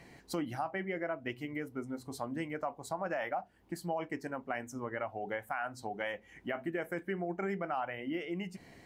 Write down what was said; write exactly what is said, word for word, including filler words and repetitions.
सो so, यहाँ पे भी अगर आप देखेंगे, इस बिजनेस को समझेंगे तो आपको समझ आएगा कि स्मॉल किचन अप्लायंसेस वगैरह हो गए, फैंस हो गए, या आपकी जो एफ एच पी मोटर ही बना रहे हैं, ये इन्हीं